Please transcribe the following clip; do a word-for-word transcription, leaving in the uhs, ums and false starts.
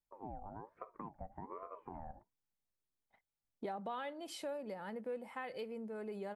Ya Barney şöyle hani böyle her evin böyle